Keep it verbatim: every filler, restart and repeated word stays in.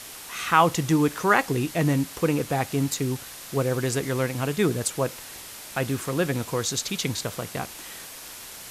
how to do it correctly and then putting it back into whatever it is that you're learning how to do. That's what I do for a living, of course, is teaching stuff like that.